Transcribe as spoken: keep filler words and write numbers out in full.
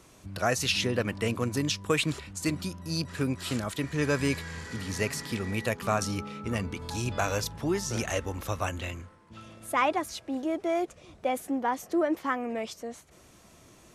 dreißig Schilder mit Denk- und Sinnsprüchen sind die I-Pünktchen auf dem Pilgerweg, die die sechs Kilometer quasi in ein begehbares Poesiealbum verwandeln. Sei das Spiegelbild dessen, was du empfangen möchtest.